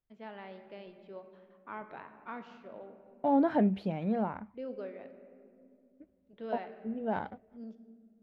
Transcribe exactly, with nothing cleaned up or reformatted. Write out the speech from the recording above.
算下来应该也就二百二十欧，哦，那很便宜啦。六个人。对，一晚。你